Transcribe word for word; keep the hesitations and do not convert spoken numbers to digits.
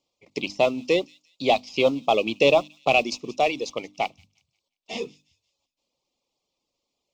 electrizante y acción palomitera para disfrutar y desconectar.